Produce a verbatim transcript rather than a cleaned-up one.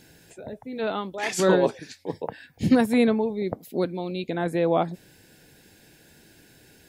I seen a um, Blackbird. I seen a movie with Monique and Isaiah Washington.